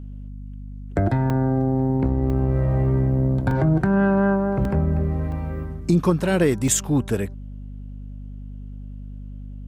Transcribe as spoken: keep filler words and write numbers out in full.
Incontrare e discutere